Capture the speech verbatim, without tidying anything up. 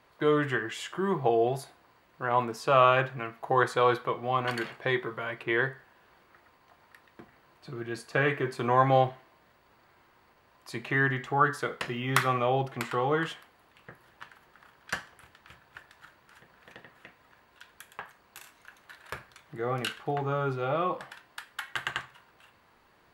goes your screw holes around the side, and of course I always put one under the paper back here. So we just take, it's a normal security Torx that they use on the old controllers. Go and you pull those out.